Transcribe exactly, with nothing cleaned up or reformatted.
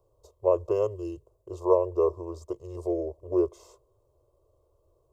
My bandmate is Rangda, who is the evil witch.